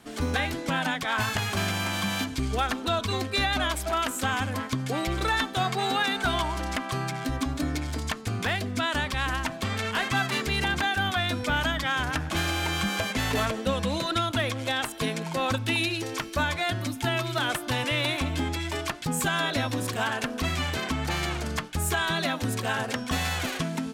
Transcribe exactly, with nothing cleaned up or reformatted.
ven para acá. Cuando tú quieras pasar un rato bueno, ven para acá. Ay, papi, mira, pero ven para acá. Cuando tú no tengas quien por ti pague tus deudas, nene, sale a buscar, sale a buscar.